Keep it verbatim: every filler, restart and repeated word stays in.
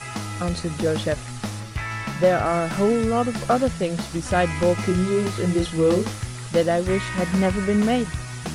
answered Joseph. There are a whole lot of other things beside balky mules in this world that I wish had never been made.